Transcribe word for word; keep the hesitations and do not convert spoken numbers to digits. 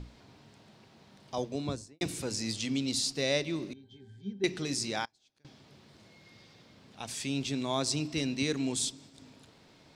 algumas ênfases de ministério e de vida eclesiástica, a fim de nós entendermos